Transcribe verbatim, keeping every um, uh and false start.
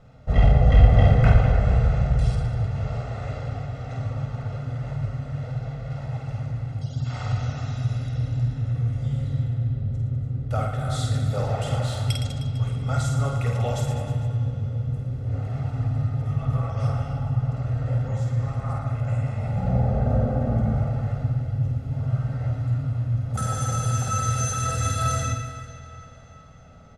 Darkness envelops us. We must not get lost in it.